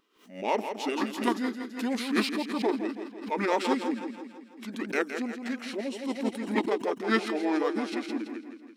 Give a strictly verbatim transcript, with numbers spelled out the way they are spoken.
মার্ভ চ্যালেঞ্জটাকে কেউ শেষ করতে পারবে আমি আশাই করি, কিন্তু একজন ঠিক সমস্ত প্রতিকূলতা কাটিয়ে সময়ের আগে শেষ করবে।